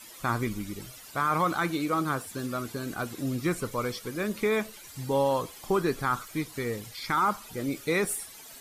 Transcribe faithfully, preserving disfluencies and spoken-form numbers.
تحویل بگیریم. به هر حال اگه ایران هستن و مثلا از اونجا سفارش بدن که با کد تخفیف شب یعنی اس